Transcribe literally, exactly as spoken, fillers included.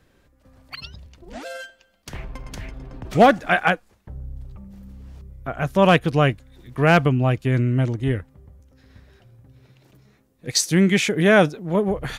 What? I, I I thought I could like grab him like in Metal Gear. Extinguisher? Yeah. What? what?